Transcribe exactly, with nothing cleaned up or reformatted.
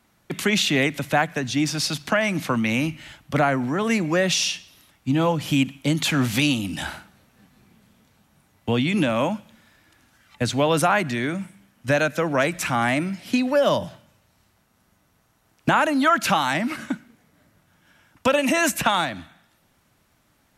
appreciate the fact that Jesus is praying for me, but I really wish, you know, he'd intervene. Well, you know, as well as I do, that at the right time, he will. Not in your time, but in his time.